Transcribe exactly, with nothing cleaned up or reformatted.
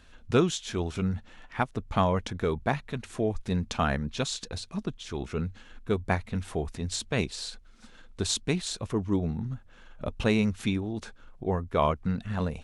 Those children have the power to go back and forth in time, just as other children go back and forth in space. The space of a room, a playing field, or a garden alley.